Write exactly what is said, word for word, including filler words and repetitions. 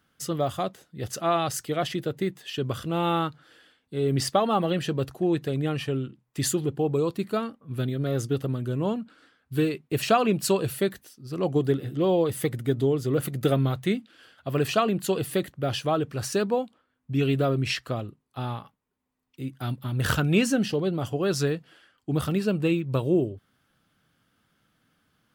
עשרים ואחת יצאה סקירה שיטתית שבחנה מספר מאמרים שבדקו את העניין של תיסוף בפרוביוטיקה, ואני אומר אסביר את המנגנון, ואפשר למצוא אפקט, זה לא גודל, לא אפקט גדול, זה לא אפקט דרמטי, אבל אפשר למצוא אפקט בהשוואה לפלסבו, בירידה במשקל. המכניזם שעומד מאחורי זה, הוא מכניזם די ברור.